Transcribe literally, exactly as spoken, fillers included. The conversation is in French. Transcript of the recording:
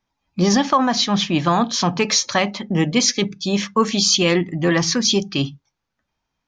Les informations suivantes sont extraites de descriptifs officiels de la société.